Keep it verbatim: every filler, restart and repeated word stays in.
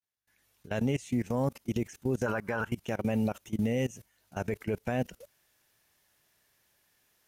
L'année suivante, il expose à la galerie Carmen Martínez avec le peintre